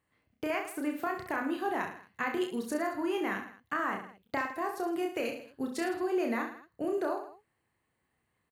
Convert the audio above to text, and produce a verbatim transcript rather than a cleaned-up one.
tax refund ᱠᱟᱹᱢᱤᱦᱚᱨᱟ ᱟᱹᱰᱤ ᱩᱥᱟᱹᱨᱟ ᱦᱩᱭᱮᱱᱟ ᱟᱨ ᱴᱟᱠᱟ ᱥᱚᱸᱜᱮᱛᱮ ᱩᱪᱟᱹᱲ ᱦᱩᱭ ᱞᱮᱱᱟ ᱩᱱᱫᱚ